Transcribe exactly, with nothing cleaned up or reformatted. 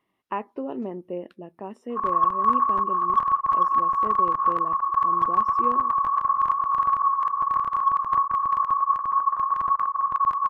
Actualmente la casa de Remy Pandely es la sede de la Fundació.